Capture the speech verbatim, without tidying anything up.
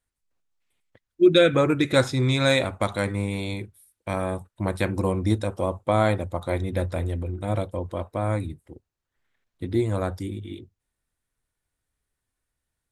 Udah baru dikasih nilai apakah ini uh, macam grounded atau apa, dan apakah ini datanya benar atau apa-apa gitu. Jadi ngelatih.